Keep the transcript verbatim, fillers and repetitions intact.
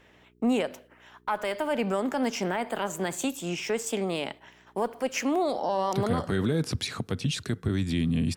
Нет. От этого ребенка начинает разносить еще сильнее. Вот почему... Э, Такое мно... появляется психопатическое поведение.